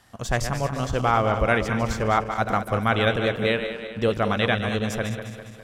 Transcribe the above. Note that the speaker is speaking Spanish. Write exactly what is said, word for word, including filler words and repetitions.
O sea, ese amor no se va a evaporar, ese amor se va a transformar y ahora te voy a querer de otra manera, no voy a pensar en